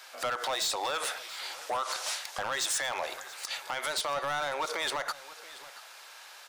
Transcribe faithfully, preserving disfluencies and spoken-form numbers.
a better place to live, work, and raise a family. I'm Vince Malagrana, and with me is my